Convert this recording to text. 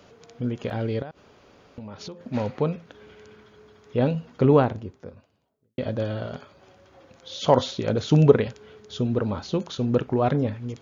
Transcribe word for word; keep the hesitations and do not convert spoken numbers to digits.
memiliki aliran masuk maupun yang keluar gitu. Jadi ada source ya, ada sumber ya, sumber masuk, sumber keluarnya gitu.